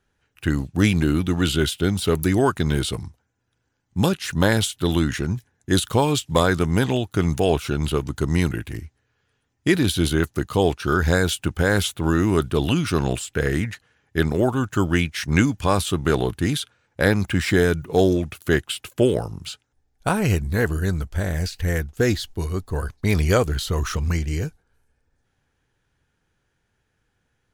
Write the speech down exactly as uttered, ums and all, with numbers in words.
to renew the resistance of the organism. Much mass delusion is caused by the mental convulsions of the community. It is as if the culture has to pass through a delusional stage in order to reach new possibilities and to shed old fixed forms. I had never in the past had Facebook or any other social media.